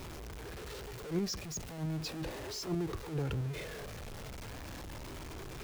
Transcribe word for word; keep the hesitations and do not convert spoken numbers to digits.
Русский исполнитель, самый популярный.